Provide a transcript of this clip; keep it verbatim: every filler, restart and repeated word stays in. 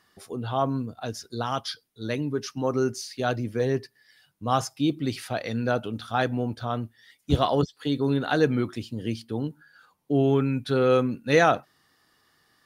und haben als Large Language Models ja die Welt maßgeblich verändert und treiben momentan ihre Ausprägung in alle möglichen Richtungen. Und ähm, naja,